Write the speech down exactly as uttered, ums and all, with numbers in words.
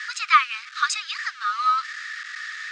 夫界大人好像也很忙哦。